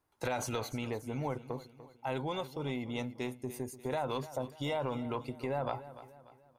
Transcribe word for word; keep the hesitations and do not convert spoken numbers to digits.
Tras los miles de muertos, algunos sobrevivientes desesperados saquearon lo que quedaba.